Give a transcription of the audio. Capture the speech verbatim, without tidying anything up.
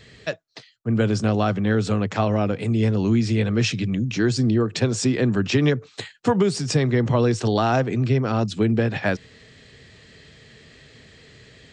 WynnBET is now live in Arizona, Colorado, Indiana, Louisiana, Michigan, New Jersey, New York, Tennessee, and Virginia. For boosted same game parlays to live in-game odds, WynnBET has